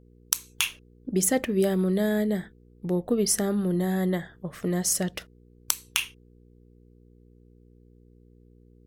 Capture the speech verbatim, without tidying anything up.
Bisatu bya munaana bw'okubisaamu munaana ofuna ssatu.